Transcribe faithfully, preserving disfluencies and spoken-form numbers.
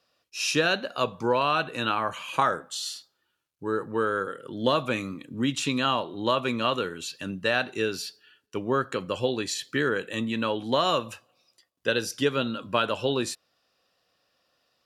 shed abroad in our hearts. We're, we're loving, reaching out, loving others, and that is the work of the Holy Spirit. And, you know, love that is given by the Holy Spirit